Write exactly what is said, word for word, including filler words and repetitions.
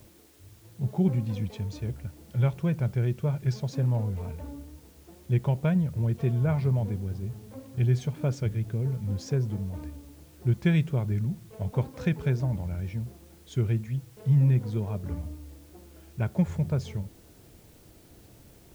Au cours du dix-huitième siècle, l'Artois est un territoire essentiellement rural. Les campagnes ont été largement déboisées et les surfaces agricoles ne cessent d'augmenter. Le territoire des loups, encore très présent dans la région, se réduit inexorablement. La confrontation